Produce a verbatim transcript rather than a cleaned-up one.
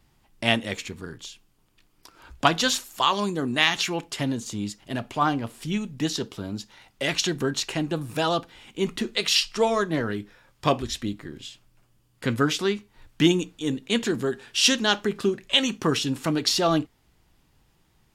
and extroverts. By just following their natural tendencies and applying a few disciplines, extroverts can develop into extraordinary public speakers. Conversely, being an introvert should not preclude any person from excelling